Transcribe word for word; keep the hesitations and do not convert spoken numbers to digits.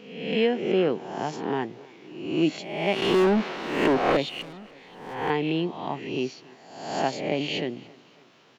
You feel last month, which led him to question the timing of his suspension.